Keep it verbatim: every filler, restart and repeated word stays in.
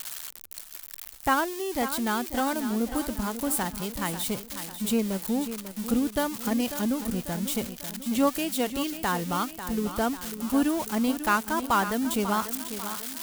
તાલની રચના ત્રણ મૂળભૂત ભાગો સાથે થાય છે, જે લઘુ, ધૃતમ અને અનુધૃતમ છે. જો કે જટિલ તાલમાં પ્લુતમ, ગુરુ અને કાકાપાદમ જેવા